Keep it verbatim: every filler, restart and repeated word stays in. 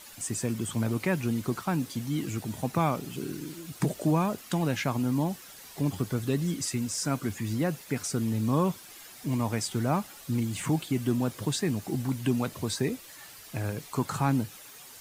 c'est celle de son avocat, Johnny Cochran, qui dit « Je comprends pas, je... pourquoi tant d'acharnement contre Puff Daddy ? C'est une simple fusillade, personne n'est mort, on en reste là, mais il faut qu'il y ait deux mois de procès. » Donc au bout de deux mois de procès, euh, Cochran